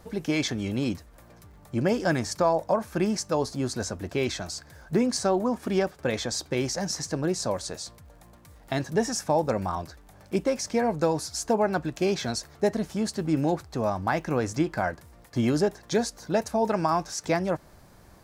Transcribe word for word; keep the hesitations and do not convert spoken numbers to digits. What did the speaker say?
application you need. You may uninstall or freeze those useless applications. Doing so will free up precious space and system resources. And this is Folder Mount. It takes care of those stubborn applications that refuse to be moved to a micro S D card. To use it, just let Folder Mount scan your